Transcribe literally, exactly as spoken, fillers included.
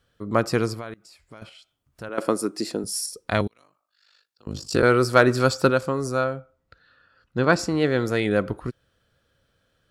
macie rozwalić wasz telefon za tysiąc euro, to możecie rozwalić wasz telefon za, no właśnie nie wiem za ile, bo kur...